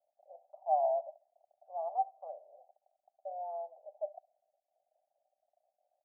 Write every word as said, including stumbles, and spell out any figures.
is called Drama Free, and it's a